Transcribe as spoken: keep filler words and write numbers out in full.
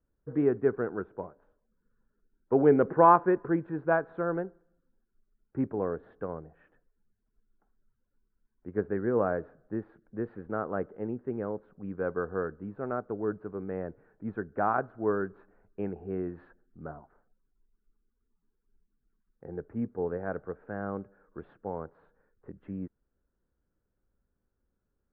be a different response. But when the prophet preaches that sermon, people are astonished because they realize this, this is not like anything else we've ever heard. These are not the words of a man. These are God's words in His mouth. And the people, they had a profound response to Jesus.